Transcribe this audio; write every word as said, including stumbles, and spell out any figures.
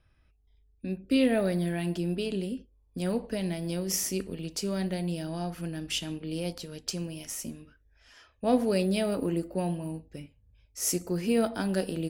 Mpira wenye rangi mbili, nyeupe na nyeusi, ulitiwa ndani ya wavu na mshambuliaji wa timu ya Simba. Wavu wenyewe ulikuwa mweupe. Siku hiyo anga ilikuwa